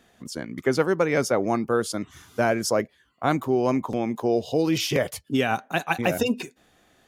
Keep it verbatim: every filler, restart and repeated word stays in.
in, because everybody has that one person that is like, I'm cool, I'm cool, I'm cool. Holy shit. Yeah. I, I, yeah. I think